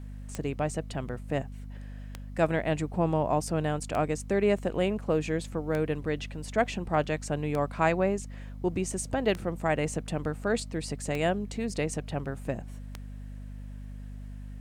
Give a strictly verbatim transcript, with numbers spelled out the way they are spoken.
city by September fifth. Governor Andrew Cuomo also announced August thirtieth that lane closures for road and bridge construction projects on New York highways will be suspended from Friday, September first through six a.m., Tuesday, September fifth.